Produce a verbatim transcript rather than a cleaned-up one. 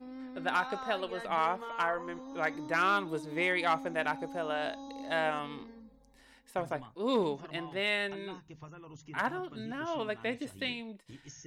The acapella was off. I remember, like, Don was very off in that acapella. Um, so I was like, ooh. And then, I don't know, like, they just seemed